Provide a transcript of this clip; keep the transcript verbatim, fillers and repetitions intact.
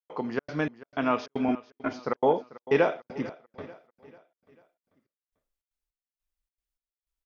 com ja esmentat en el seu moment, Estrabó era Etifani.